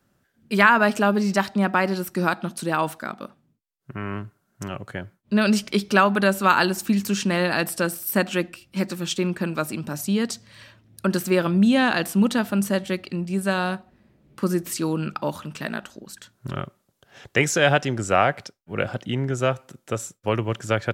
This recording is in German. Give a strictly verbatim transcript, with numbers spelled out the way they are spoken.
Ja, aber ich glaube, die dachten ja beide, das gehört noch zu der Aufgabe. Hm. Ja, okay. Ne, und ich, ich glaube, das war alles viel zu schnell, als dass Cedric hätte verstehen können, was ihm passiert. Und das wäre mir als Mutter von Cedric in dieser Position auch ein kleiner Trost. Ja. Denkst du, er hat ihm gesagt, oder er hat ihnen gesagt, dass Voldemort gesagt hat,